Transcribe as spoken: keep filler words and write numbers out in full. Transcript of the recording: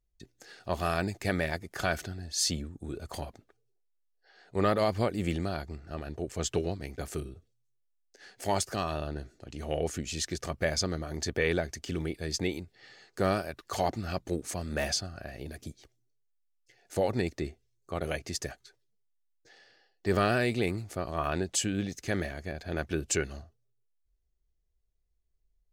og Rane kan mærke kræfterne sive ud af kroppen. Under et ophold i vildmarken har man brug for store mængder føde. Frostgraderne og de hårde fysiske strabasser med mange tilbagelagte kilometer i sneen gør, at kroppen har brug for masser af energi. Får den ikke det, går det rigtig stærkt. Det varer ikke længe, før Rane tydeligt kan mærke, at han er blevet tyndere.